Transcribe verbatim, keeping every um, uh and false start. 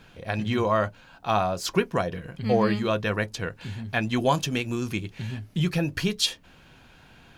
and mm-hmm. you are a scriptwriter mm-hmm. or you are a director mm-hmm. and you want to make movie, mm-hmm. you can pitch